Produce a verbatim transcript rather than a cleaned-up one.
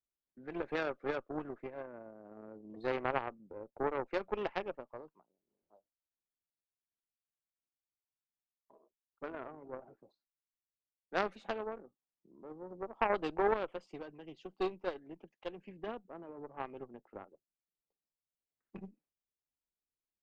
الفيلا فيها فيها pool وفيها زي ملعب كورة وفيها كل حاجة، فخلاص ما فأنا آه باروح أفَسّح. لا ما فيش حاجة برّه، ب ب باروح أقعد جوّه أفسّي بقى دماغي، شُفت أنت اللي أنت بتتكلّم فيه في دهب، أنا بقى باروح أعمله هناك في الغردقة.